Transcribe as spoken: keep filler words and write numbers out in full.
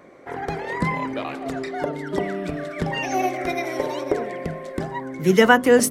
Vydavatelství